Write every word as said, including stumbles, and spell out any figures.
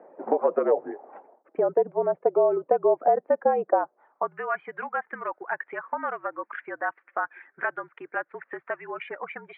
Bohaterowie. W piątek dwunastego lutego w R C K i K odbyła się druga w tym roku akcja honorowego krwiodawstwa. W radomskiej placówce stawiło się osiemdziesiąt